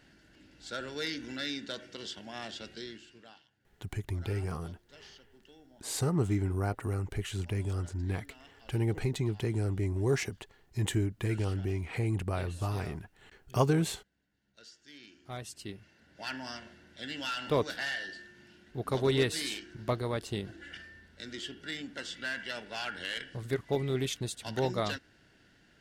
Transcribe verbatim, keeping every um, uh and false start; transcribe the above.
depicting Dagon. Some have even wrapped around pictures of Dagon's neck, turning a painting of Dagon being worshipped into Dagon being hanged by a vine. Others, Асти, тот, у кого есть Бхагавати, в верховную личность Бога,